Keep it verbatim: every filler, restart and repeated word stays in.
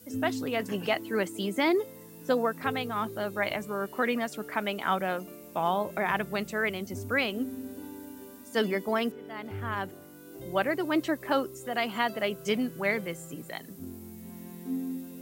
especially as we get through a season. So we're coming off of, right, as we're recording this, we're coming out of fall or out of winter and into spring. So you're going to then have, what are the winter coats that I had that I didn't wear this season?